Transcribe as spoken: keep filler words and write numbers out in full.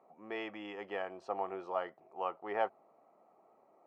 maybe, again, someone who's like, look, we have